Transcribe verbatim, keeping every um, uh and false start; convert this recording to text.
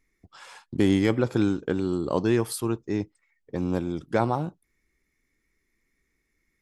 بيجيب لك ال- القضية في صورة إيه؟ إن الجامعة